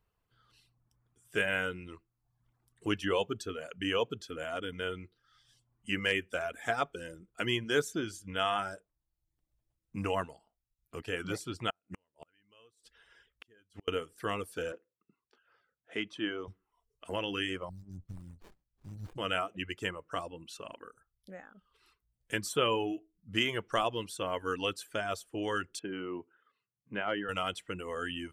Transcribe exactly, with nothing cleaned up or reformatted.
then would you open to that? Be open to that, and then you made that happen. I mean, this is not normal. Okay, this is not normal. I mean, most kids would have thrown a fit. Hate you. I want to leave. I went out, and you became a problem solver. Yeah. And so, being a problem solver, let's fast forward to now. You're an entrepreneur. You've